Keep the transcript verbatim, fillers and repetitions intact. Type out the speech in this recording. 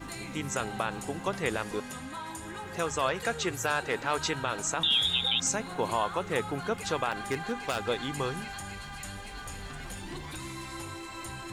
Tin rằng bạn cũng có thể làm được. Theo dõi các chuyên gia thể thao trên mạng xã hội. Sách của họ có thể cung cấp cho bạn kiến thức và gợi ý mới.